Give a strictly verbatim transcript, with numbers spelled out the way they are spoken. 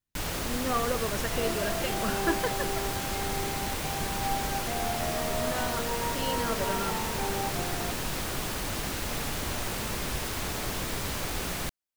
No, lo que pasa es que yo las tengo. No, sí, no, pero no.